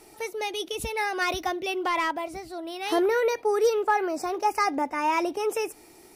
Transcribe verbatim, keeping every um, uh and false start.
इसमें भी किसी ने हमारी कंप्लेंट बराबर से सुनी नहीं। हमने उन्हें पूरी इन्फॉर्मेशन के साथ बताया, लेकिन